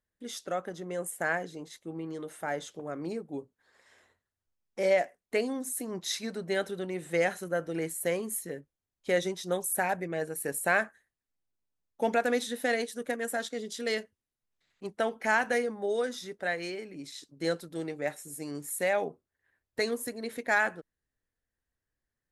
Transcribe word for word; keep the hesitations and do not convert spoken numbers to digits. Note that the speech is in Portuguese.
Simples troca de mensagens que o menino faz com um amigo, é tem um sentido dentro do universo da adolescência, que a gente não sabe mais acessar, completamente diferente do que a mensagem que a gente lê. Então, cada emoji para eles, dentro do universozinho incel, tem um significado.